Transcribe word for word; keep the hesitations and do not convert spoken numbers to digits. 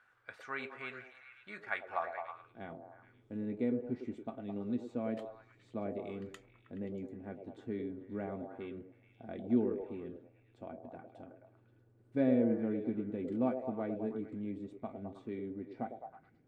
a three pin U K plug. Out. And then again, push this button in on this side, slide it in, and then you can have the two round pin uh, European type adapter. Very, very good indeed. Like the way that you can use this button to retract